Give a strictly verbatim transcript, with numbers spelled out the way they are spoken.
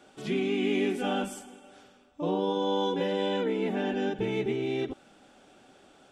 Jesus. Oh, Mary had a baby.